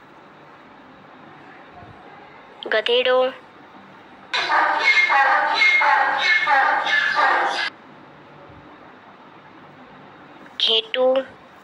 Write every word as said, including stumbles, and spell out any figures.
गधेड़ो, घेटू,